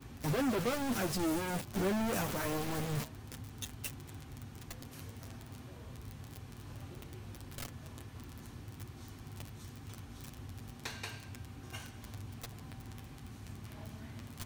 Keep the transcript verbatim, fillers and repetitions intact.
daban-daban a jere wani a bayan wani.